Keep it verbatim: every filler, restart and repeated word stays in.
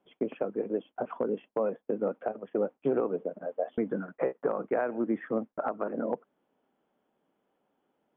که شاگردش از خودش با استعدادتر باشه و جلو بزنه ازش. میدونم ادعاگر بود ایشون، اولین